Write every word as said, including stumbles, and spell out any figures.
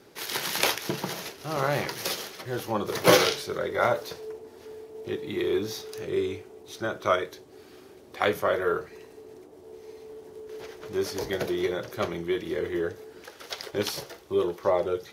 Alright, here's one of the products that I got. It is a Snap-Tight TIE Fighter. This is going to be an upcoming video here. This little product